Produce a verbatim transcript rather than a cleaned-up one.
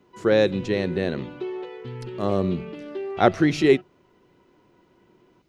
Fred and Jan Denham. Um, I appreciate